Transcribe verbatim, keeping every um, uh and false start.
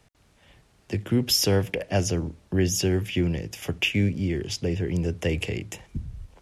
The group served as a reserve unit for two years later in the decade.